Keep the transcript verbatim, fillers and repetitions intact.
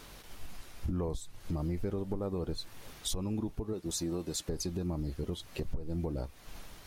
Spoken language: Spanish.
Los mamíferos voladores son un grupo reducido de especies de mamíferos que pueden volar.